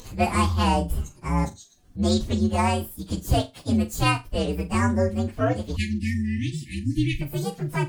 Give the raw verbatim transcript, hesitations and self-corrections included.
that I had uh, made for you guys. You can check in the chat. There is a download link for it if you haven't downloaded it. I will be referencing it from time